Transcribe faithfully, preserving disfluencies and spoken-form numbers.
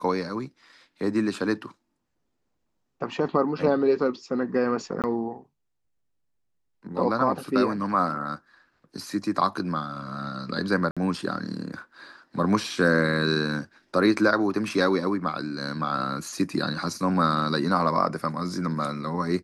قوية قوي، هي دي اللي شالته. طب شايف مرموش هيعمل ايه طيب السنة الجاية مثلا، او والله انا توقعاتك مبسوط ليه قوي ان يعني؟ هما السيتي يتعاقد مع لعيب زي مرموش يعني. مرموش آه، طريقة لعبه تمشي قوي قوي مع ال- مع السيتي يعني. حاسس ان هما لايقين على بعض، فاهم قصدي؟ لما اللي هو ايه